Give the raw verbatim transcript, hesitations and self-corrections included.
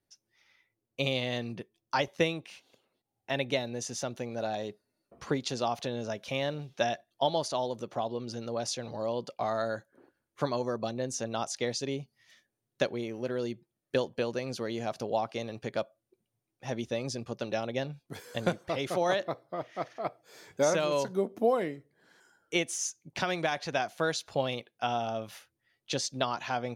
And I think, and again, this is something that I preach as often as I can, that almost all of the problems in the Western world are from overabundance and not scarcity, that we literally built buildings where you have to walk in and pick up heavy things and put them down again and you pay for it. that's, so that's a good point. It's coming back to that first point of just not having